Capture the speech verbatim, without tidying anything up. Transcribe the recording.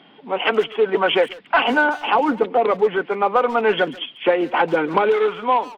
ما نحبش تصير لي مشاكل. احنا حاولت نقرب وجهه النظر ما نجمتش، شيء يتعدى ماليروزمون